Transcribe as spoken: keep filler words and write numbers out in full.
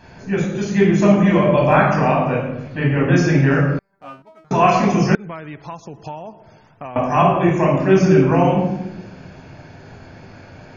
Just, just to give you some of you a, a backdrop that maybe you're missing here. Uh, the book of Colossians was written by the Apostle Paul, uh, probably from prison in Rome.